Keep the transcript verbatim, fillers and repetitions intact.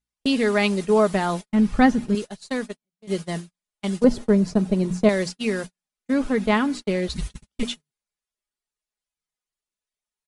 Peter rang the doorbell, and presently a servant admitted them, and whispering something in Sarah's ear, drew her downstairs into the kitchen.